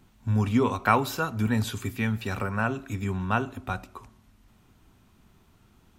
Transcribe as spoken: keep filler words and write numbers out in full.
Murió a causa de una insuficiencia renal y de un mal hepático.